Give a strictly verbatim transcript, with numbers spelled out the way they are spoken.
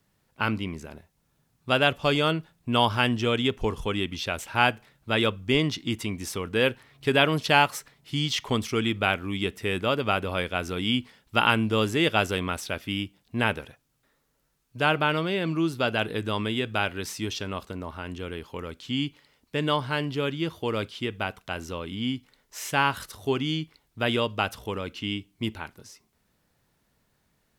عمدی میزنه. و در پایان ناهنجاری پرخوری بیش از حد و یا بنج ایتینگ دیسوردر که در اون شخص هیچ کنترلی بر روی تعداد وعده‌های غذایی و اندازه غذای مصرفی نداره. در برنامه امروز و در ادامه بررسی و شناخت ناهنجاری خوراکی به ناهنجاری خوراکی بدغذایی، سخت خوری و یا بدخوراکی میپردازیم.